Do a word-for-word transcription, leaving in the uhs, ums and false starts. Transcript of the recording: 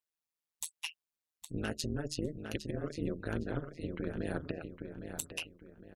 Naci naci kipito i Uganda i dwe me adek.